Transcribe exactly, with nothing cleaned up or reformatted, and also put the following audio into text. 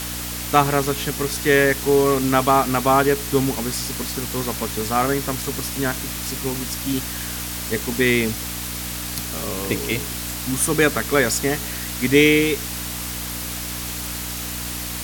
ta hra začne prostě jako nabá, nabádět k tomu, aby si prostě do toho zaplatil. Zároveň tam jsou prostě nějaký psychologický jakoby uh, způsoby a takhle, jasně, kdy